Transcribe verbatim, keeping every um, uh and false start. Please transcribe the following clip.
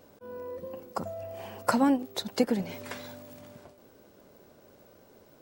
か、カバン取ってくるね。